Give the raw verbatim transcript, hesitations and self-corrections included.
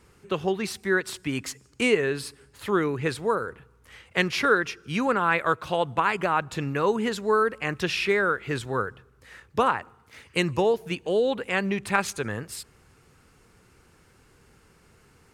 the Holy Spirit speaks is through his word. And church, you and I are called by God to know his word and to share his word. But in both the Old and New Testaments,